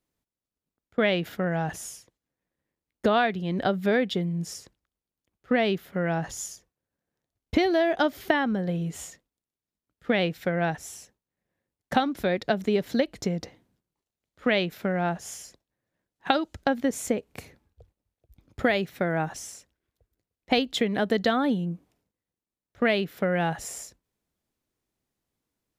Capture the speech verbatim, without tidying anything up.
pray for us. Guardian of virgins, pray for us. Pillar of families, pray for us. Comfort of the afflicted, pray for us. Hope of the sick, pray for us. Patron of the dying, pray for us.